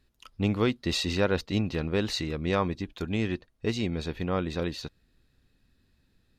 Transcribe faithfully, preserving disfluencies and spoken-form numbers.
Ning võitis siis järjest Indian Wellsi ja Miami tippturniirid, esimese finaalis alistas